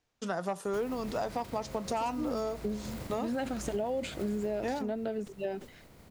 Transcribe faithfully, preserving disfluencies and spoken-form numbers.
einfach füllen und einfach mal spontan, äh, ne? Wir sind einfach sehr laut und sehr ja. aufeinander, wir sind sehr